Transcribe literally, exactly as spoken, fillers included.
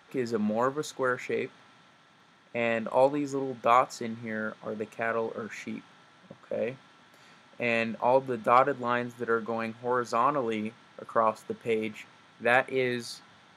is a more of a square shape, and all these little dots in here are the cattle or sheep. Okay, and all the dotted lines that are going horizontally across the page, that is